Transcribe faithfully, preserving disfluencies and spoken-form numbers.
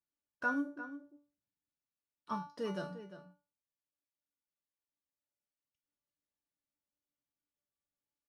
刚刚哦，对的，对的。